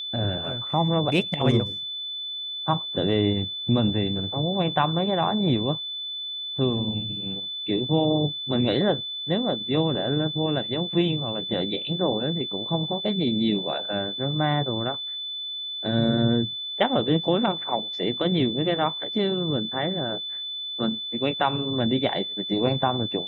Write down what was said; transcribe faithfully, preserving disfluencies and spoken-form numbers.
Ờ, Ờ, không đâu bạn. ghét nhau hay gì Ừ, không? không, tại vì mình thì mình không có quan tâm mấy cái đó nhiều á. Thường Ừ. kiểu vô mình nghĩ là nếu mà vô để lên vô làm giáo viên hoặc là trợ giảng rồi á thì cũng không có cái gì nhiều gọi là drama rồi đó. Ờ, Ừ. chắc là bên khối văn phòng sẽ có nhiều mấy cái đó chứ mình thấy là mình thì quan tâm mình đi dạy thì mình chỉ quan tâm là chủ